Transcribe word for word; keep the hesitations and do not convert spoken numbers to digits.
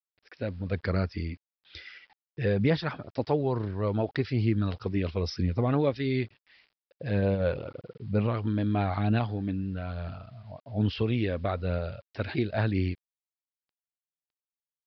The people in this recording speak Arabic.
كتاب مذكراته بيشرح تطور موقفه من القضية الفلسطينية. طبعا هو في بالرغم مما عاناه من عنصرية بعد ترحيل أهله